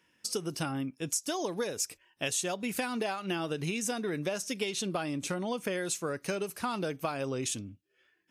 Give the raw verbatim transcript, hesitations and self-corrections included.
Most of the time, it's still a risk, as Shelby found out now that he's under investigation by Internal Affairs for a code of conduct violation.